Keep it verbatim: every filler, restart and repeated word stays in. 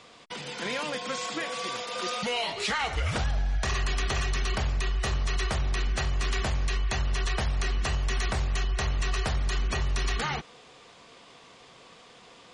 And the only prescription is more cowbell.